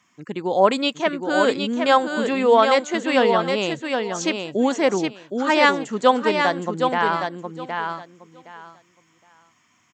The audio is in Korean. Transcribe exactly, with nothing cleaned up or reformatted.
그리고 어린이 캠프 어린이 임명 구조 요원의 최소 연령이 십오 세로 하향 조정된다는 겁니다.